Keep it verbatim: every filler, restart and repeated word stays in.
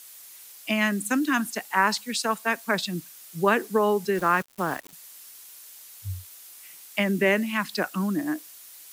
And sometimes to ask yourself that question, what role did I play? And then have to own it